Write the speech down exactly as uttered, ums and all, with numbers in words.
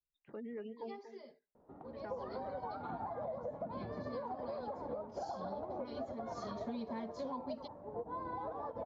纯人工。应该是，我觉得可能就是那个马达上面就是弄了一层漆，弄了一层漆，所以它之后会掉。